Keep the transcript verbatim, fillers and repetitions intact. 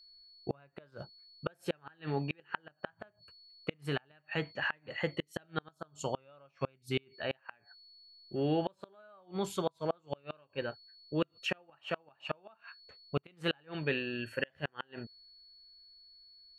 وهكذا. بس يا معلم، وتجيب الحلة بتاعتك تنزل عليها بحتة حاجة حتة سمنة مثلًا صغيرة، شوية زيت، أي حاجة، وبصلاية أو نُص بصلاية صغيرة كده، وتشوّح، شوّح، شوّح، وتنزل عليهم بالفراخ يا معلم.